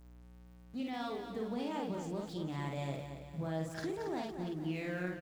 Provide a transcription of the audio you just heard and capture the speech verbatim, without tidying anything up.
You know, the way I was looking at it was kind of like when you're